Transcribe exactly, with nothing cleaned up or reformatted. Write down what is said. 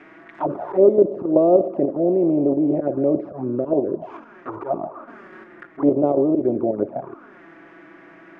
A failure to love can only mean that we have no true knowledge of God. We have not really been born of heaven.